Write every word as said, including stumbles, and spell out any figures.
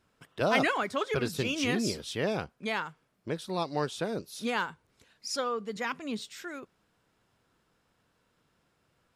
Up, I know. I told you it was genius. Genius. Yeah. Yeah. Makes a lot more sense. Yeah. So the Japanese troop